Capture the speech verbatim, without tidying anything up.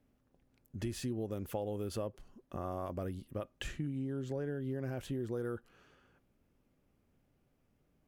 D C will then follow this up uh, about a, about two years later, a year and a half, two years later,